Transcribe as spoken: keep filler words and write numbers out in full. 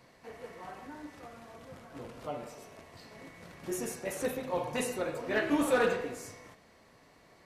No, not necessary. This is specific of this Swaraj. There are two Swarajitis.